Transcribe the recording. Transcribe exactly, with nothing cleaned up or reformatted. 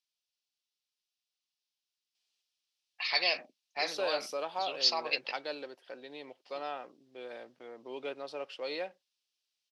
حاجه فاهم بص اللي هي هو الصراحة ظروف صعبه ال- جدا. الحاجة اللي بتخليني مقتنع ب- ب- بوجهة نظرك شوية